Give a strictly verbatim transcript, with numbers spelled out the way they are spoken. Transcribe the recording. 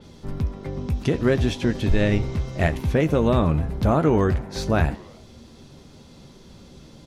Get registered today at faithalone dot org slash